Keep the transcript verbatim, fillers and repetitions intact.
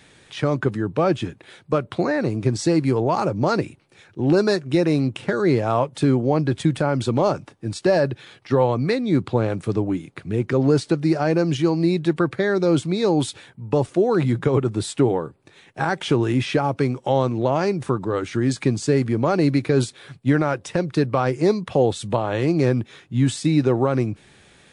chunk of your budget, but planning can save you a lot of money. Limit getting carry-out to one to two times a month. Instead, draw a menu plan for the week. Make a list of the items you'll need to prepare those meals before you go to the store. Actually, shopping online for groceries can save you money because you're not tempted by impulse buying and you see the running